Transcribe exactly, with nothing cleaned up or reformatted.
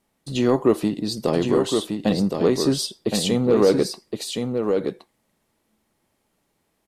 Its geography is diverse geography and is in diverse places extremely rugged. Extremely rugged.